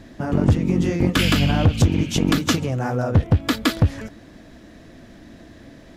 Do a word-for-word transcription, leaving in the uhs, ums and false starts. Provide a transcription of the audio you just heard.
I love chicken, chicken, chicken. I love chickity, chickity, chicken. I love it.